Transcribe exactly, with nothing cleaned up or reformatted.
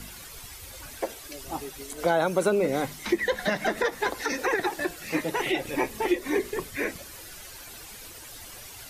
काय हम पसंद नहीं है।